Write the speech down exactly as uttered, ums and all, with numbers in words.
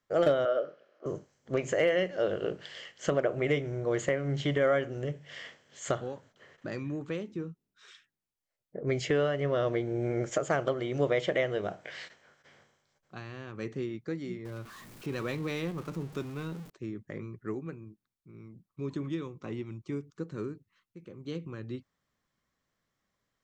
Đó là, ừ, mình sẽ ở sân vận động Mỹ Đình ngồi xem G-Dragon ấy. Sợ. Ủa, bạn mua vé chưa? Mình chưa, nhưng mà mình sẵn sàng tâm lý mua vé chợ đen rồi bạn. À, vậy thì có gì ờ, khi nào bán vé mà có thông tin á thì bạn rủ mình ừ, mua chung với luôn, tại vì mình chưa có thử cái cảm giác mà đi